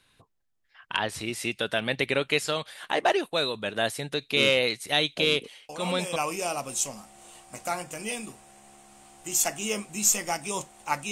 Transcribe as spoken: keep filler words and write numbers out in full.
Ah, sí, sí, totalmente. Creo que son, hay varios juegos, ¿verdad? Siento Sí. que hay que, como en... Cobrarle de la vida de la persona. ¿Me están entendiendo? Dice aquí, dice que aquí, aquí